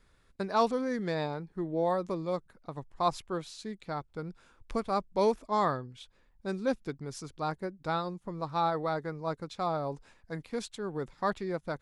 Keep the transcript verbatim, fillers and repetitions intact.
An elderly man who wore the look of a prosperous sea captain put up both arms and lifted Missus Blackett down from the high wagon like a child and kissed her with hearty affection.